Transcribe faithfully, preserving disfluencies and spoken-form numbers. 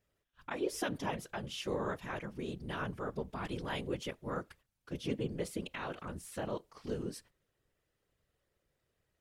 Are you sometimes unsure of how to read nonverbal body language at work? Could you be missing out on subtle clues?